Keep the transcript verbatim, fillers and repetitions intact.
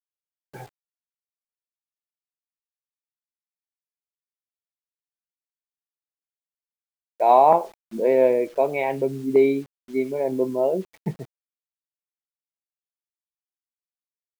Có, có nghe album gi đi, gi mới album mới.